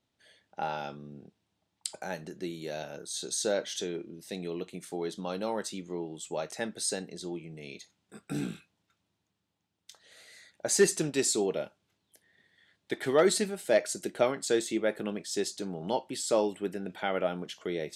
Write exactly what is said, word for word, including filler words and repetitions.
Um, and the uh, search to the thing you're looking for is minority rules, why ten percent is all you need. A system disorder. The corrosive effects of the current socio-economic system will not be solved within the paradigm which created